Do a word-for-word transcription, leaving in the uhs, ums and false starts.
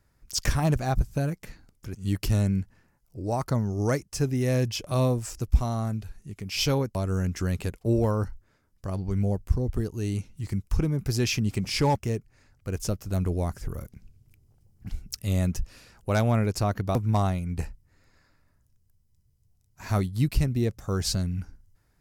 It's kind of apathetic, but you can walk them right to the edge of the pond. You can show it water and drink it, or probably more appropriately, you can put them in position. You can show it, but it's up to them to walk through it. And what I wanted to talk about, mind, how you can be a person